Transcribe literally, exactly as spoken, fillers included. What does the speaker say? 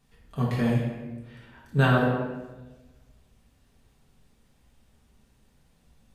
Okay. Now